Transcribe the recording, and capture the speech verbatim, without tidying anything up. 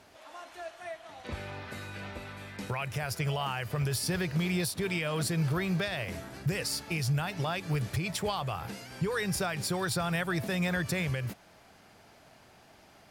Broadcasting live from the Civic Media Studios in Green Bay, this is Nightlight with Pete Schwaba, your inside source on everything entertainment.